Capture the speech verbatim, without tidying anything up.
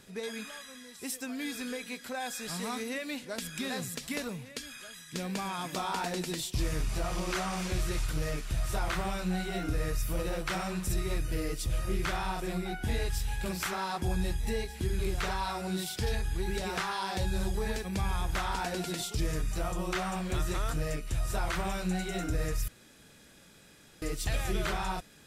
baby. It's the music, make it classic shit, uh-huh. You hear me? Let's get 'em. Let's get 'em. Your my vibe is a strip, double long as it click. Start running your lips, put a gun to your bitch. We vibe and we pitch, come slob on the dick. You get die on the strip, we get high in the whip. My vibe is a strip, double long as it click. Start running your lips, bitch. We vibe.